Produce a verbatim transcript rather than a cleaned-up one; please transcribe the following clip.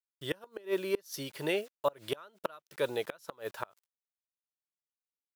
यह मेरे लिए सीखने और ज्ञान प्राप्त करने का समय था।